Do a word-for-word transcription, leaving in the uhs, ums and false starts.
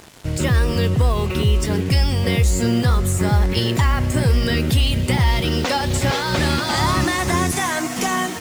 장을 보기 전 끝낼 순 없어 이 아픔을 기다린 것처럼